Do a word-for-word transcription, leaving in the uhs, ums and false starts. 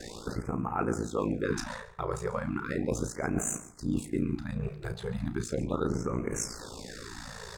die normale Saison wird, aber sie räumen ein, dass es ganz tief innen drin natürlich eine besondere Saison ist.